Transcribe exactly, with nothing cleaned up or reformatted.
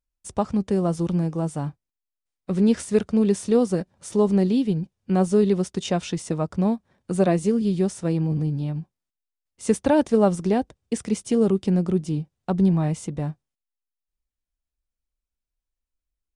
спахнутые лазурные глаза. В них сверкнули слезы, словно ливень, назойливо стучавшийся в окно, заразил ее своим унынием. Сестра отвела взгляд и скрестила руки на груди, обнимая себя.